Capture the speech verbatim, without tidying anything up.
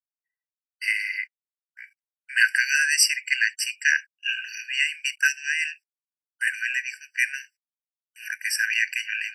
Eh, me acaba de decir que la chica lo había invitado a él, pero él le dijo que no, porque sabía que yo le